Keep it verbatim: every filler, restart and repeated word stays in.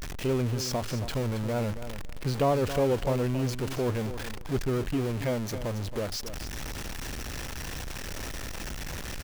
Hailing his softened tone and manner, his daughter fell upon her knees before him, with her appealing hands upon his breast.